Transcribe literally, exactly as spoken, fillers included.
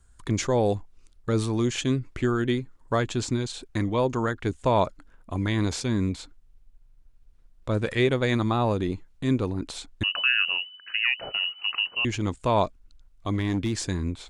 control, resolution, purity, righteousness, and well-directed thought, a man ascends. By the aid of animality, indolence, and confusion of thought, a man descends.